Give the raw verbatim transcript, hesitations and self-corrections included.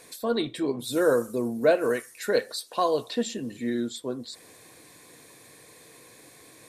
It's funny to observe the rhetoric tricks politicians use when